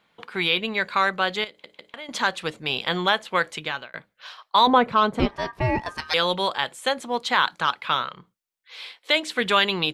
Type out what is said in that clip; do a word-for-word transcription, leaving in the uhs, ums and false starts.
creating your car budget, get in touch with me and let's work together. All my content is available at sensible chat dot com. Thanks for joining me